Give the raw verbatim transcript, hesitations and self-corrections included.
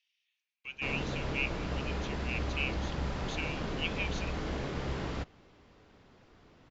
but they also meet more than two rank teams. So you have some